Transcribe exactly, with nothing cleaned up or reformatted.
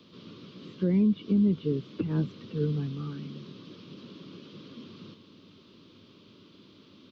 Strange images passed through my mind.